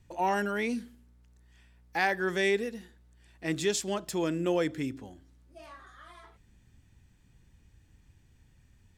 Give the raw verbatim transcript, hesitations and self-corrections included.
ornery, aggravated, and just want to annoy people.